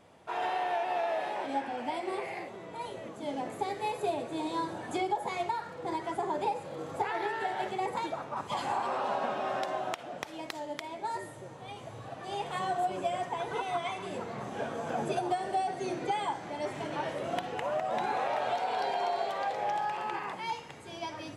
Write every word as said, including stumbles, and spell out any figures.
ありがとうございます。はい、中学さんねんせい、じゅうよん、じゅうごさいの田中沙帆です。沙帆ルって呼んでください。ありがとうございます。はい、ニーハオ、ボイジャー、大変愛にチンドンドーチンジャー、よろしくお願いします。はい、中学いち